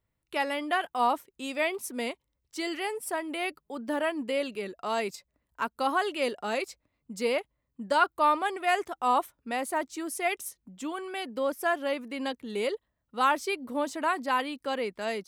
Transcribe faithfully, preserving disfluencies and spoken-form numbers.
Calendar of इवेंट्समे children's सन्डेक उद्धरण देल गेल अछि आ कहल गेल अछि जे द कॉमनवेल्थ ऑफ मैसाचुसेट्स जूनमे दोसर रविदिनक लेल वार्षिक घोषणा जारी करैत अछि।